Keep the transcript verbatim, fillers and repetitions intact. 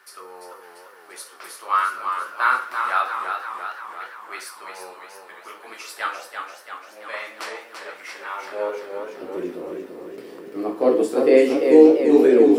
questo, questo anno importante, più che altro questo, questo, come ci stiamo, stiamo, stiamo muovendo e avvicinando. Un accordo strategico doveroso.